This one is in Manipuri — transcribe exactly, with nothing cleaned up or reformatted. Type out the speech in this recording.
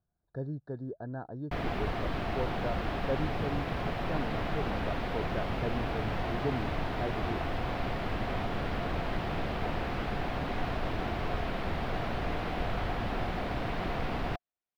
ꯀꯔꯤ ꯀꯔꯤ ꯑꯅꯥ ꯑꯌꯦꯛꯀꯤ ꯑꯣꯏꯕ ꯄꯣꯠꯇ ꯀꯔꯤ ꯀꯔꯤ ꯍꯛꯆꯥꯡ ꯉꯥꯛꯊꯣꯛꯅꯕ ꯄꯣꯠꯇ ꯀꯔꯤ ꯀꯔꯤ ꯁꯤꯖꯤꯟꯅꯩ ꯍꯥꯏꯕꯗꯨ